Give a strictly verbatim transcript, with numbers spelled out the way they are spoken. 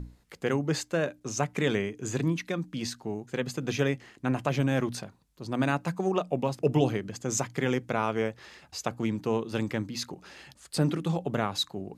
kterou byste zakryli zrníčkem písku, které byste drželi na natažené ruce. To znamená, takovouhle oblast oblohy byste zakryli právě s takovýmto zrnkem písku. V centru toho obrázku